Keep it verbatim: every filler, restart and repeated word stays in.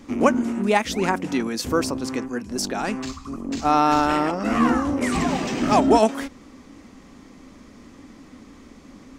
What we actually have to do is, first I'll just get rid of this guy. Uh, oh, whoa.